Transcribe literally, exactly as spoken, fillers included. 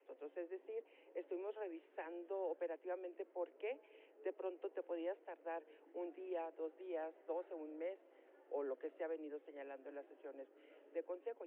nosotros. Es decir, estuvimos revisando operativamente por qué de pronto te podías tardar un día, dos días, doce, un mes, o lo que se ha venido señalando en las sesiones de consejo.